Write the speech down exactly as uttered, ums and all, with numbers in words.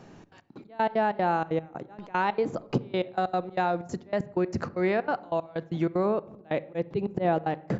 Yeah, yeah, yeah, yeah, yeah, guys. Okay, um, yeah, we suggest going to Korea or to Europe, like where things there are like